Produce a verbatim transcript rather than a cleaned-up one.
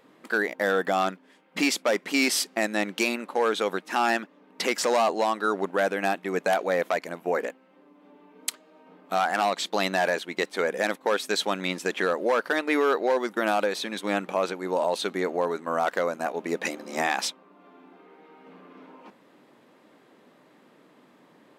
Aragon piece by piece and then gain cores over time. Takes a lot longer. Would rather not do it that way if I can avoid it. Uh, and I'll explain that as we get to it. And of course, this one means that you're at war. Currently, we're at war with Granada. As soon as we unpause it, we will also be at war with Morocco, and that will be a pain in the ass.